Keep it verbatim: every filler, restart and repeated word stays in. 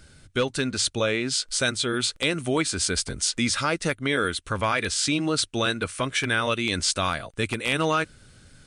Built-in displays, sensors, and voice assistants, these high-tech mirrors provide a seamless blend of functionality and style. They can analyze